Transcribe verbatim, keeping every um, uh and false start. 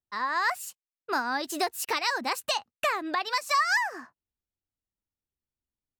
よーし、もう一度力を出して頑張りましょう。